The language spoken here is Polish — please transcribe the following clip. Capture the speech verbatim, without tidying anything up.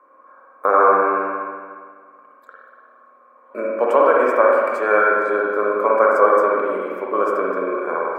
Początek jest taki, gdzie, gdzie ten kontakt z ojcem i w ogóle z tym, tym